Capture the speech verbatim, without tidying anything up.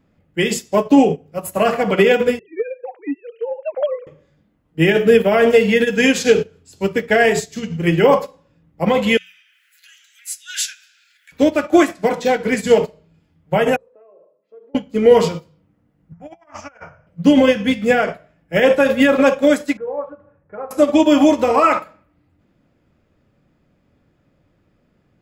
Весь в поту, от страха бледный. Бедный Ваня еле дышит, спотыкаясь, чуть бредет. Помоги. Вдруг он слышит, кто-то кость ворча грызет. Ваня шагнуть не может. Боже, думает бедняк, это верно кости гложет красногубый вурдалак.